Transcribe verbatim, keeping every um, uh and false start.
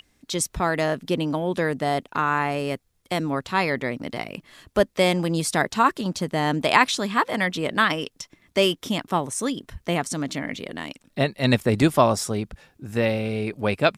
just part of getting older that I am more tired during the day. But then when you start talking to them, they actually have energy at night. They can't fall asleep. They have so much energy at night. And and if they do fall asleep, they wake up